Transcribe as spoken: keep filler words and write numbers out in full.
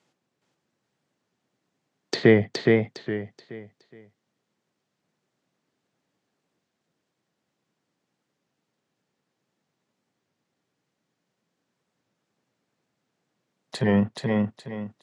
Sí, sí, sí, sí, sí. Sí, sí, sí.